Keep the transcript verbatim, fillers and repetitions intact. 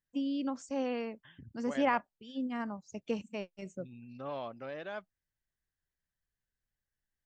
sí, no sé, no sé si Bueno, era piña, no sé qué es eso. no, no era